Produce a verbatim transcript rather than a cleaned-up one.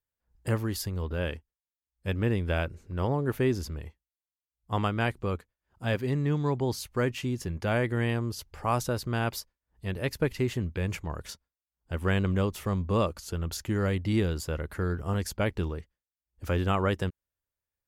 every single day, admitting that no longer phases me. On my MacBook, I have innumerable spreadsheets and diagrams, process maps, and expectation benchmarks. I have random notes from books and obscure ideas that occurred unexpectedly. If I did not write them,